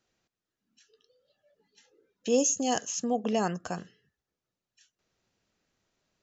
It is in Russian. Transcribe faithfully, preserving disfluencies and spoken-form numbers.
песня смуглянка